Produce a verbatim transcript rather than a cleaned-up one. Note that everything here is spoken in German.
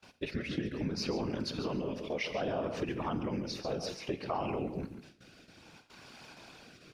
Ich möchte die Kommission, insbesondere Frau Schreyer, für die Behandlung des Falls Flekar loben.